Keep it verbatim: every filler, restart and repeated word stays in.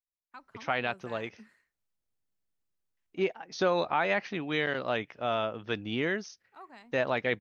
How I try comfortable not is to that? like. Yeah, so I actually wear like uh veneers Okay. that like I